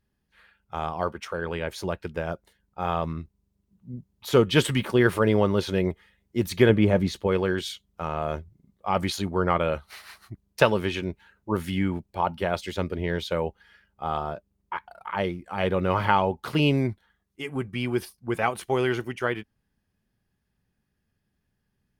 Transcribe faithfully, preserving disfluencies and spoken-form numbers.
Uh, arbitrarily, I've selected that. Um, so just to be clear for anyone listening, it's going to be heavy spoilers. Uh, obviously, we're not a television review podcast or something here, so uh, I, I I don't know how clean it would be with without spoilers if we tried to.